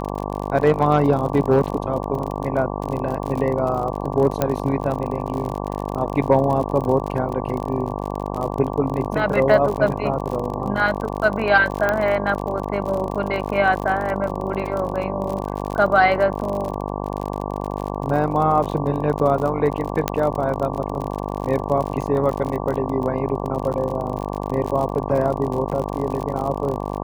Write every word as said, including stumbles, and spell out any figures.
अरे वहाँ यहाँ भी बहुत कुछ आपको मिला मिला मिलेगा, आपको बहुत सारी सुविधा मिलेंगी, आपकी बहू आपका बहुत ख्याल रखेगी, आप बिल्कुल ना निश्चिंत रहो, बेटा तू आप मेरे कभी साथ रहो ना। ना तू कभी आता है ना पोते बहू को लेके आता है। मैं बूढ़ी हो गई हूँ, कब आएगा तू? मैं माँ आपसे मिलने तो आ जाऊँ, लेकिन फिर क्या फायदा, मतलब मेरे को आपकी सेवा करनी पड़ेगी, वहीं रुकना पड़ेगा। मेरे को आप पे दया भी बहुत आती है, लेकिन आप